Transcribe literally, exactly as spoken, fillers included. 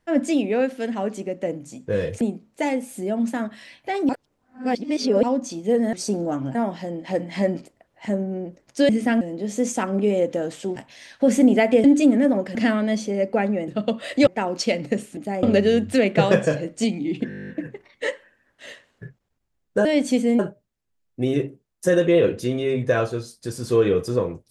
那么寄语又会分好几个等级，对，你在使用上，但有那些有高级真的兴旺了，那种很很很很最上可能就是商业的书，或是你在电视进的那种，可能看到那些官员都又道歉的时在用的就是最高级的敬语。所以其实你在那边有经验到，就是就是说有这种